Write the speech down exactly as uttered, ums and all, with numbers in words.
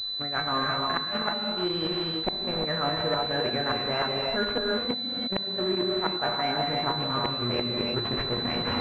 Oh my God, no, no, I must be texting your home so they'll know that you're not a bad person. And the reason we talk about things, we're talking about you, which is good thing.